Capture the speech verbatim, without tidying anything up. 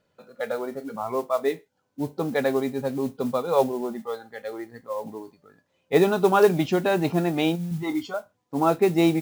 Category থাকলে ভালো পাবে, উত্তম ক্যাটাগরিতে থাকলে উত্তম পাবে, অগ্রগতি প্রয়োজন ক্যাটাগরি থাকলে অগ্রগতি প্রয়োজন। এই জন্য তোমাদের বিষয়টা যেখানে মেইন যে বিষয়, তোমাকে যেই